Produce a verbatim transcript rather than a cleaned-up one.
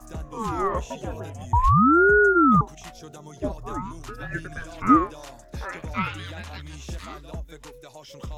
رفتن با زورش یادم میره من کوچیک شدم و یادم موند و این یادم داد که واقعیت همیشه خلاف گفته هاشون